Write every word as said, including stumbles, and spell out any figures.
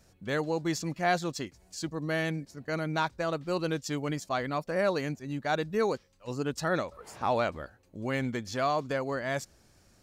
there will be some casualties. Superman's gonna knock down a building or two when he's fighting off the aliens, and you gotta deal with it. Those are the turnovers. However, when the job that we're asking